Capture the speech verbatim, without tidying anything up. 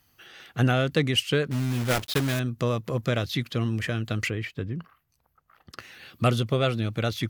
A na dodatek jeszcze w Apce miałem po operacji, którą musiałem tam przejść wtedy, bardzo poważnej operacji,